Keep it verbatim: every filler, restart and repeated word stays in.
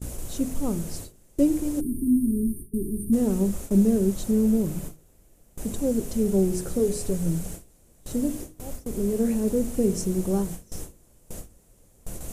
She paused, thinking of the man who was now a marriage no more. The toilet table was close to her. She looked absently at her haggard face in the glass.